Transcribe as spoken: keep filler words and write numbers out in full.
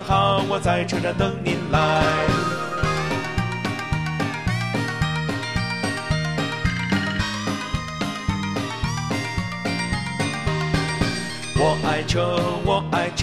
好，我在车站等您来。我爱车，我爱车。